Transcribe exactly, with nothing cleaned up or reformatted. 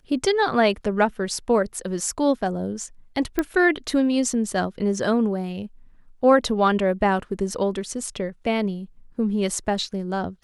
He did not like the rougher sports of his schoolfellows, and preferred to amuse himself in his own way, or to wander about with his older sister, Fanny, whom he especially loved.